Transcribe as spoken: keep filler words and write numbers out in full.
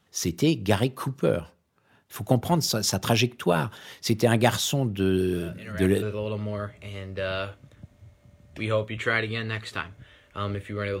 c'était Gary Cooper. Il faut comprendre sa, sa trajectoire. C'était un garçon de... de le...